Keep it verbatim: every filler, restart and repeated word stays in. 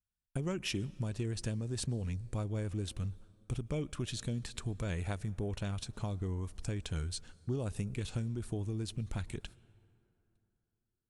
I wrote you, my dearest Emma, this morning by way of Lisbon, but a boat which is going to Torbay, having brought out a cargo of potatoes, will, I think, get home before the Lisbon packet.